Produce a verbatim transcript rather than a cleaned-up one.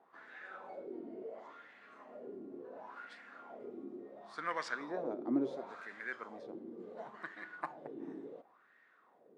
Usted no va a salir ya, a menos de que me dé permiso.